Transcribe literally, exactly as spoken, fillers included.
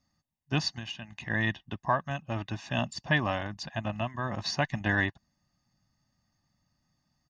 This mission carried Department of Defense payloads and a number of secondary